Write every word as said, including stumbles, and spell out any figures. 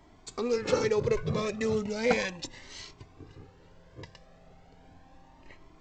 I'm gonna try and open up the Mountain Dew with my hands.